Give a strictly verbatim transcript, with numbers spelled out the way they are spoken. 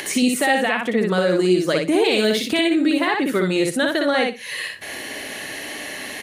He says after his mother leaves, like, dang, like, she can't even be happy for me. It's nothing like...